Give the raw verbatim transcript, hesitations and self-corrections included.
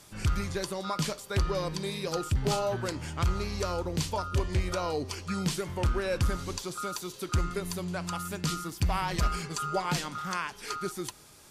D Js on my cuts, they rub Neosporin. I'm Neo, don't fuck with me though. Use infrared temperature sensors to convince them that my sentence is fire. It's why I'm hot. This is